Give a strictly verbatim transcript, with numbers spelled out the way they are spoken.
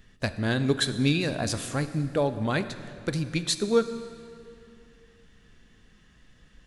That man looks at me as a frightened dog might, but he beats the work.